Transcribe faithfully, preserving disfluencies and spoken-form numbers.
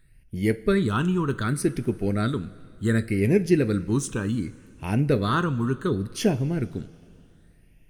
எப்போ யானியோட கான்சர்ட்டுக்கு போனாலும் எனக்கு எனர்ஜி லெவல் பூஸ்ட் ஆகி அந்த வாரம் முழுக்க உற்சாகமாக இருக்கும்.